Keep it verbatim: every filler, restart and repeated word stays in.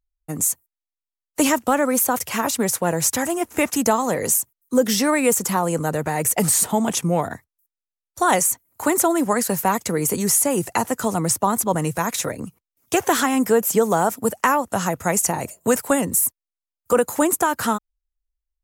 They have buttery soft cashmere sweaters starting at fifty dollars, luxurious Italian leather bags, and so much more. Plus, Quince only works with factories that use safe, ethical, and responsible manufacturing. Get the high-end goods you'll love without the high price tag with Quince. Go to quince dot com.